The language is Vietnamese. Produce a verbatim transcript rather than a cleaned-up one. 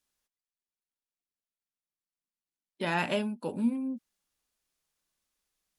Dạ, em cũng